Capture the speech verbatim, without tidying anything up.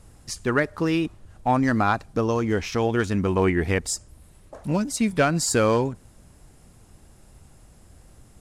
It's directly on your mat, below your shoulders and below your hips. Once you've done so,